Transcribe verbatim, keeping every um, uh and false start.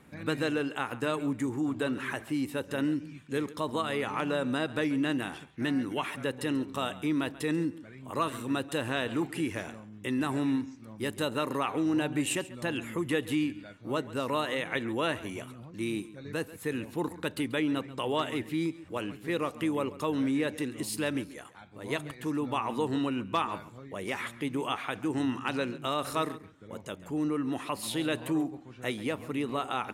بذل الأعداء جهوداً حثيثة للقضاء على ما بيننا من وحدة قائمة رغم تهالكها. إنهم يتذرعون بشتى الحجج والذرائع الواهية لبث الفرقة بين الطوائف والفرق والقوميات الإسلامية، ويقتل بعضهم البعض ويحقد أحدهم على الآخر، وتكون المحصلة أن يفرض أعداء